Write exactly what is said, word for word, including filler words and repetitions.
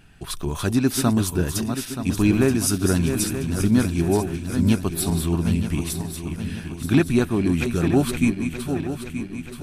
Ходили в сам издатель и появлялись за границей, например, его неподцензурные песни. Глеб Яковлевич Горловский